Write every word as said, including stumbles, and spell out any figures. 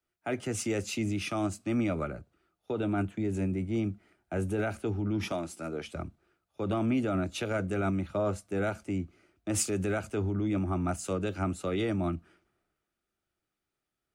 هر کسی از چیزی شانس نمی آورد. خود من توی زندگیم از درخت هلو شانس نداشتم. خدا می داند چقدر دلم می خواست درختی مثل درخت هلوی محمد صادق همسایه من